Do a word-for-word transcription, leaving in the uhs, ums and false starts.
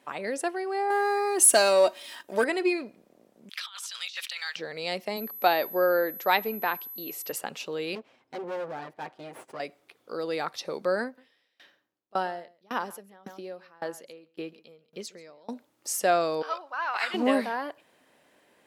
fires everywhere. So we're going to be constantly shifting our journey, I think, but we're driving back east essentially, and we'll arrive back east like early October. But yeah, as of now, Theo has a gig in Israel. So oh wow, I didn't know that.